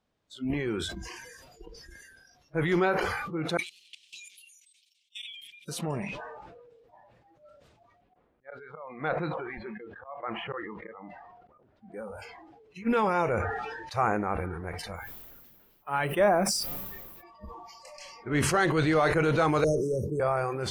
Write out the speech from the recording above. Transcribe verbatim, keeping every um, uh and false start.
Some news. Have you met Lieutenant this morning? He has his own methods, but he's a good cop. I'm sure you'll get him well together. Do you know how to tie a knot in a necktie? I guess. To be frank with you, I could have done without the F B I on this.